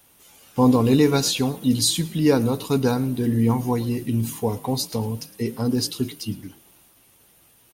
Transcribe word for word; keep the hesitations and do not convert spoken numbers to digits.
Pendant l'élévation, il supplia Notre-Dame de lui envoyer une foi constante et indestructible.